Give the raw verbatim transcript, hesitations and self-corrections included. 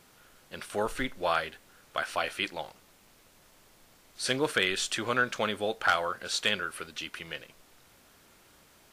and four feet wide by five feet long. Single phase two hundred twenty volt power is standard for the G P Mini.